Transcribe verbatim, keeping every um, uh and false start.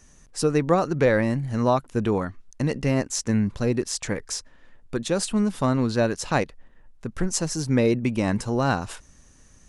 So they brought the bear in and locked the door, and it danced and played its tricks. But just when the fun was at its height, the princess's maid began to laugh.